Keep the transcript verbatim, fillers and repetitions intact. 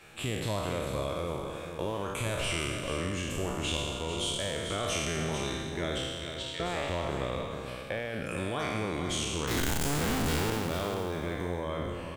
Can't talk enough about it. I know a lot of our caps are, are usually pointers on the boats. And Boucher being one of the guys talking about it. And lightweight, which is great. Not only they go on